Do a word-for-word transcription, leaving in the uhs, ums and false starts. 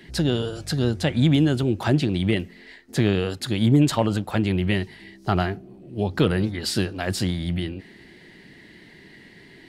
这个这个在移民的这种环境里面，这个这个移民潮的这个环境里面，当然我个人也是来自于移民。